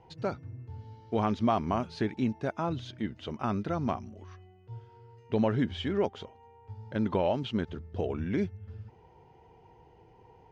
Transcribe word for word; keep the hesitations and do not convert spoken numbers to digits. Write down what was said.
Och hans mamma ser inte alls ut som andra mammor. De har husdjur också. En gam som heter Polly.